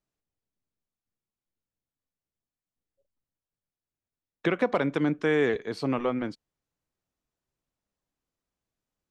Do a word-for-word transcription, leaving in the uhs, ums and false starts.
Creo que aparentemente eso no lo han mencionado.